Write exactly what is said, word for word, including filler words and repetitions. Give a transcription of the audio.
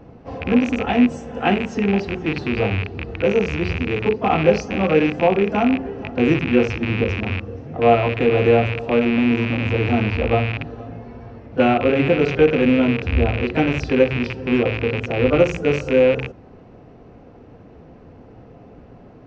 Mindestens eins, eine Szene muss wirklich so sein. Das ist das Wichtige. Guck mal am besten immer bei den Vorbildern, da seht ihr das, wie die das machen. Aber okay, bei der vollen Menge sieht man das ja gar nicht. Aber da, oder ihr könnt das später, wenn jemand, ja, ich kann es vielleicht nicht früher später zeigen. Aber das, das, äh,